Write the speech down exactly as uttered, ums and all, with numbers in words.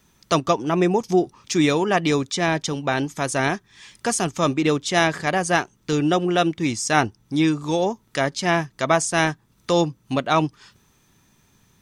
Tổng cộng năm mươi mốt vụ, chủ yếu là điều tra chống bán phá giá. Các sản phẩm bị điều tra khá đa dạng, từ nông lâm thủy sản như gỗ, cá tra, cá ba sa, tôm, mật ong.